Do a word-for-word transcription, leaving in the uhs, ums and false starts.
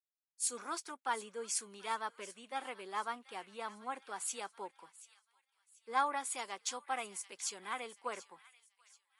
Su rostro pálido y su mirada perdida revelaban que había muerto hacía poco. Laura se agachó para inspeccionar el cuerpo.